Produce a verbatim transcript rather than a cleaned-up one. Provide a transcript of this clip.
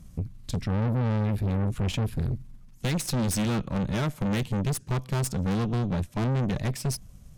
to drive alive here on Fresh F M. Thanks to New Zealand On Air for making this podcast available by funding the access